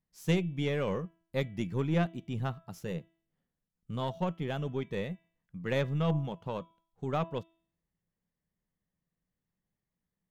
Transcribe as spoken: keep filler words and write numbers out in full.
Check বিয়েৰৰ এক দীঘলীয়া ইতিহাস আছে। নশ তিৰানব্বৈতে ব্ৰেভনভ মঠত সুৰা